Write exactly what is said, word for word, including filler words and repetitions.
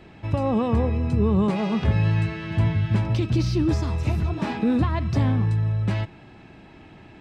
Kick your shoes off, lie down.